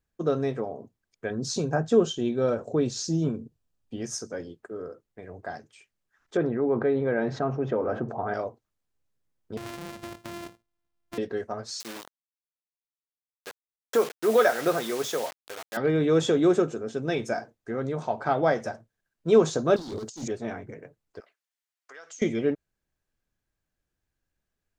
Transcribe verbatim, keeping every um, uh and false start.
的那种人性，它就是一个会吸引彼此的一个那种感觉。就你如果跟一个人相处久了是朋友，你被对方吸引。就如果两个人都很优秀啊，对吧？两个人优秀，优秀指的是内在，比如说你有好看外在，你有什么理由拒绝这样一个人，对吧？不要拒绝就